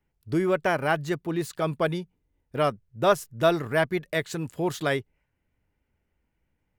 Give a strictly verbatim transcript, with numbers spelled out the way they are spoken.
दुईवटा राज्य police company र दस दल ऱ्यापिड एक्सन फोर्सलाई